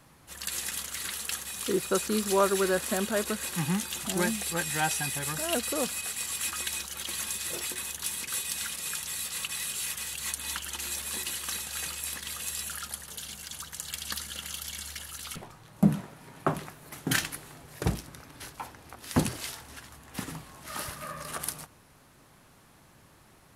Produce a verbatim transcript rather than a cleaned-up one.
Are you supposed to use water with a sandpiper? Mm-hmm. Um, wet, wet, dry sandpaper. Oh, cool.